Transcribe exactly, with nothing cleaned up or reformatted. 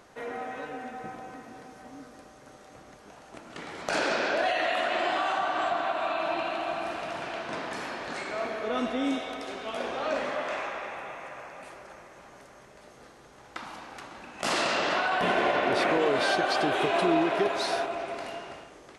The score is sixty for two wickets.